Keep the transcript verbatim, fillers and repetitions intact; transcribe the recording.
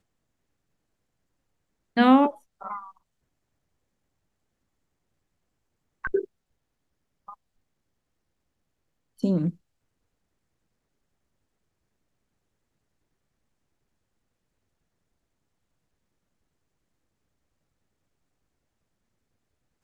Nossa, sim.